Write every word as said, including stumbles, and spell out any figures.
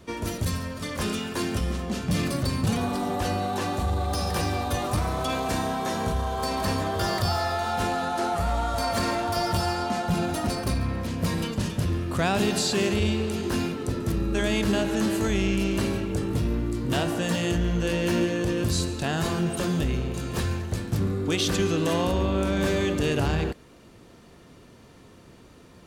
Crowded city, there ain't nothing free, nothing in this town for me. Wish to the Lord that I